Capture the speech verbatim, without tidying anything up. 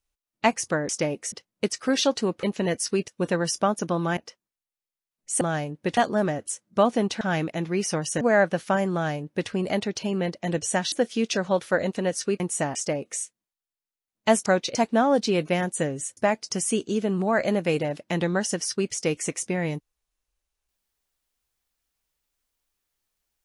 Expert states, it's crucial to an infinite suite with a responsible mind. Line between limits, both in time and resources. Aware of the fine line between entertainment and obsession. The future hold for infinite suite mindset stakes. As approach technology advances, expect to see even more innovative and immersive sweepstakes experience.